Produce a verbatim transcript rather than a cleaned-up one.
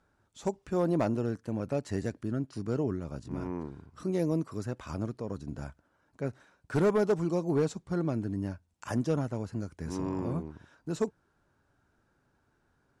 속편이 만들 때마다 제작비는 두 배로 올라가지만 음. 흥행은 그것의 반으로 떨어진다. 그러니까 그럼에도 불구하고 왜 속편을 만드느냐? 안전하다고 생각돼서. 음. 근데 속